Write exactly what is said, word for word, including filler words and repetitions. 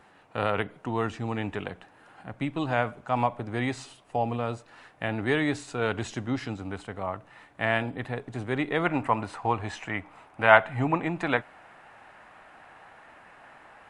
uh, towards human intellect. Uh, people have come up with various formulas and various uh, distributions in this regard, and it, it is very evident from this whole history that human intellect